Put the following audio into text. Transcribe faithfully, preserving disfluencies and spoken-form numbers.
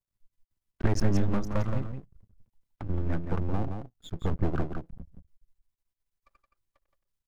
Tres años más tarde, Nina formó su propio grupo.